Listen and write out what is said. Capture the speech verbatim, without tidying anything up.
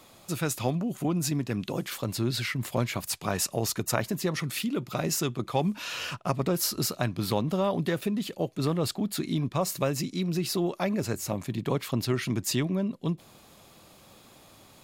Fest Hombuch wurden Sie mit dem Deutsch-Französischen Freundschaftspreis ausgezeichnet. Sie haben schon viele Preise bekommen, aber das ist ein besonderer und der, finde ich, auch besonders gut zu Ihnen passt, weil Sie eben sich so eingesetzt haben für die deutsch-französischen Beziehungen und